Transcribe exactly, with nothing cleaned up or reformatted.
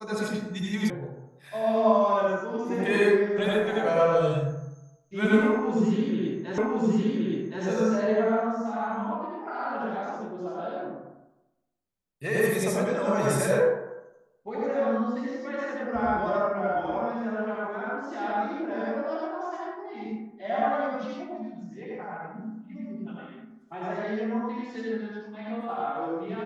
assistir de olha, porque inclusive, essa, inclusive, essa série vai lançar uma nova temporada já, você ficou sabendo? E aí, fiquei sabendo não, mas sério? Pois é, eu não sei se vai ser por agora, por agora, mas ela já foi anunciada e em breve ela vai estar saindo aí. Ela, eu tinha ouvido dizer, cara, um filme também, mas aí eu não tenho certeza de como é que eu tava. Eu vi a